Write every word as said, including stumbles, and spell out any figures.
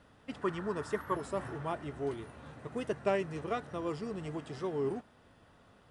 по нему на всех парусах ума и воли. Какой-то тайный враг наложил на него тяжелую руку.